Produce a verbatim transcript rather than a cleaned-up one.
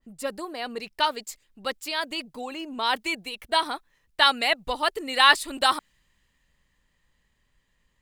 ਜਦੋਂ ਮੈਂ ਅਮਰੀਕਾ ਵਿੱਚ ਬੱਚਿਆਂ ਦੇ ਗੋਲੀ ਮਾਰਦੇ ਦੇਖਦਾ ਹਾਂ ਤਾਂ ਮੈਂ ਬਹੁਤ ਨਿਰਾਸ਼ ਹੁੰਦਾ ਹਾਂ।